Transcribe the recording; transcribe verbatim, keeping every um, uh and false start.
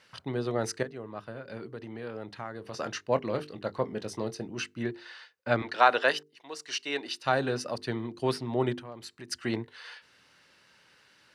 mir sogar 'n Schedule mache, äh, über die mehreren Tage, was an Sport läuft und da kommt mir das neunzehn Uhr Spiel, ähm, grade recht. Ich muss gestehen, ich teile es auf dem großen Monitor am Splitscreen.